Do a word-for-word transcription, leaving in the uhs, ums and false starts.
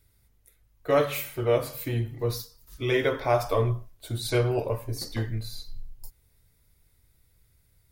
Gotch's philosophy was later passed on to several of his students.